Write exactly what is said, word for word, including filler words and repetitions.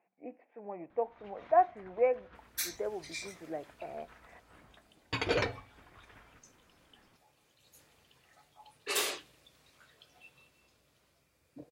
eat too much, you talk too much. That is where the devil begins to like, eh.